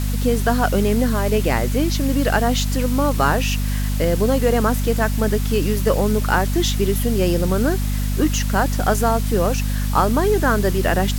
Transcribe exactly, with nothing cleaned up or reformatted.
bir kez daha önemli hale geldi. Şimdi bir araştırma var. Buna göre maske takmadaki yüzde onluk artış virüsün yayılımını üç kat azaltıyor. Almanya'dan da bir araştırma